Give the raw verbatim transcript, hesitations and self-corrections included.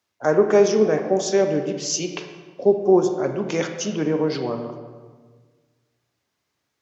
À l'occasion d'un concert de Dipsic, propose à Dougherty de les rejoindre.